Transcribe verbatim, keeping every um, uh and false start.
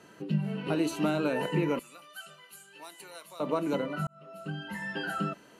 अलि smile happy गर्नु ल, वान टू बन्द गर न।